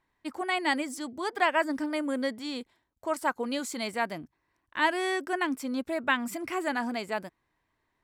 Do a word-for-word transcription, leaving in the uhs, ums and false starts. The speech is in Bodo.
बेखौ नायनानै जोबोद रागा जोंखांनाय मोनो दि खरसाखौ नेवसिनाय जादों आरो गोनांथिनिफ्राय बांसिन खाजोना होनाय जादों।